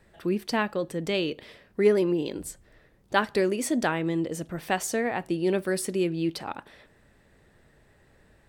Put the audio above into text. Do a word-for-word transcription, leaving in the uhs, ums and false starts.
we've tackled to date really means. Doctor Lisa Diamond is a professor at the University of Utah.